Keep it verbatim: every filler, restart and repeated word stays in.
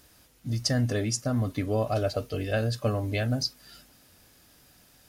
Dicha entrevista motivó a las autoridades colombianas